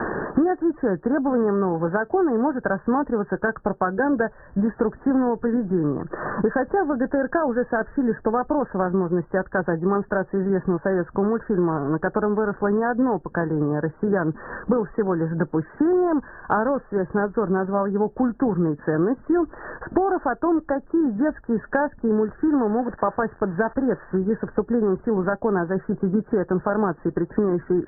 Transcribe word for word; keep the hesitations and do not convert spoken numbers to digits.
не отвечает требованиям нового закона и может рассматриваться как пропаганда деструктивного поведения. И хотя в ВГТРК уже сообщили, что вопрос о возможности отказа от демонстрации известного советского мультфильма, на котором выросло не одно поколение россиян, был всего лишь допущением, а Россвязьнадзор назвал его культурной ценностью, споров о том, какие детские сказки и мультфильмы могут попасть под запрет в связи со вступлением в силу закона о защите детей от информации, причиняющей